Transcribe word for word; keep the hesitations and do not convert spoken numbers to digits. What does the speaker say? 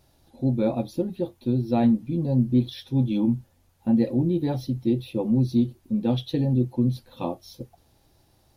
Huber absolvierte sein Bühnenbildstudium an der Universität für Musik und Darstellende Kunst Graz.